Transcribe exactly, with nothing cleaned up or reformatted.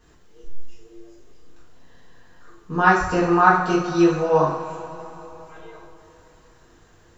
мастер маркет его